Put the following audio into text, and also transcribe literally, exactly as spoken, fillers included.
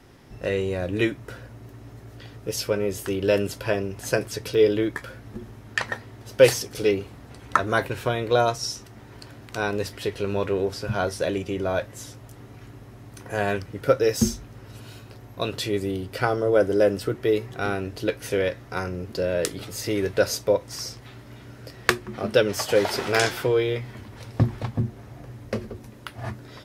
a uh, loop. This one is the Lens Pen Sensor Clear Loop. It's basically a magnifying glass, and this particular model also has L E D lights. And you put this onto the camera where the lens would be and look through it, and uh, you can see the dust spots. I'll demonstrate it now for you.